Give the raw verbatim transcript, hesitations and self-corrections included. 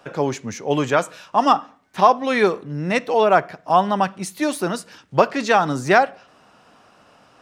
kavuşmuş olacağız. Ama tabloyu net olarak anlamak istiyorsanız bakacağınız yer